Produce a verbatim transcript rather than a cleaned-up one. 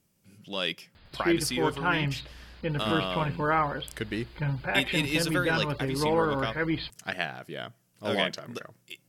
like privacy three to four overreach times in the first um, twenty-four hours. Could be. Compaction it, it is can a very, be done like, with a roller or heavy. I have, yeah, a okay. long time ago.